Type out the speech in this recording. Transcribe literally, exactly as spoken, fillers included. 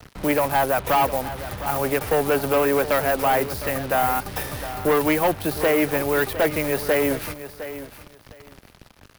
we don't have that problem. Uh, we get full visibility with our headlights, and uh, where we hope to save, and we're expecting to save